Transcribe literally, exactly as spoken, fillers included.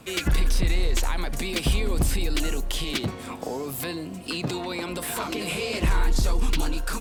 Big picture is, I might be a hero to your little kid, or a villain. Either way, I'm the fucking head honcho. Money